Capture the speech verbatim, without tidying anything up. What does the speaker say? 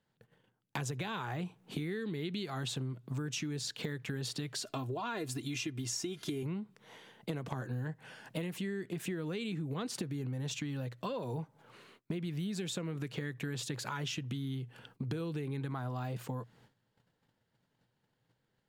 As a guy, here maybe are some virtuous characteristics of wives that you should be seeking in a partner. And if you're if you're a lady who wants to be in ministry, you're like, oh, maybe these are some of the characteristics I should be building into my life. Or